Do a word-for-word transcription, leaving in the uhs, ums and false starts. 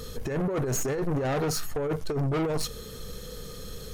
Im Dezember desselben Jahres folgte Müllers